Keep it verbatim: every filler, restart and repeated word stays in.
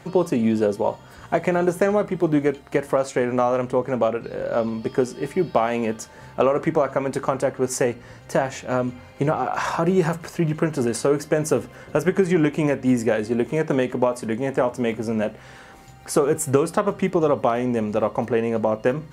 Simple to use as well. I can understand why people do get, get frustrated now that I'm talking about it, um, because if you're buying it, a lot of people I come into contact with say, Tash, um, you know, how do you have three D printers? They're so expensive. That's because you're looking at these guys. You're looking at the MakerBots, you're looking at the Ultimakers and that. So it's those type of people that are buying them that are complaining about them.